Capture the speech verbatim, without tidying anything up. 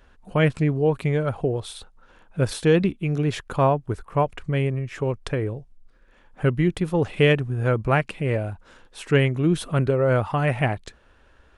quietly walking a horse, a sturdy English cob with cropped mane and short tail, her beautiful head with her black hair straying loose under her high hat,